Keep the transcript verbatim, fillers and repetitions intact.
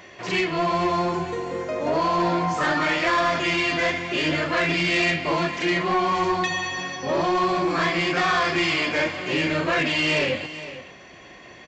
ஓம் சமயாதீத திருவடியே போற்றிவோம். ஓம் மனிதாதீத திருவடியே